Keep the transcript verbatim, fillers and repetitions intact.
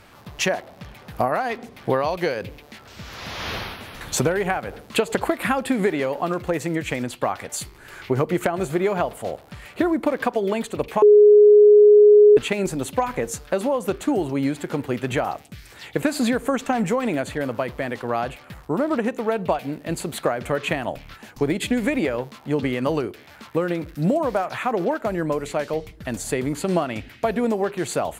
Check. All right, we're all good. So there you have it, just a quick how-to video on replacing your chain and sprockets. We hope you found this video helpful. Here we put a couple links to the pro the chains and the sprockets, as well as the tools we use to complete the job. If this is your first time joining us here in the Bike Bandit Garage, remember to hit the red button and subscribe to our channel. With each new video, you'll be in the loop, learning more about how to work on your motorcycle and saving some money by doing the work yourself.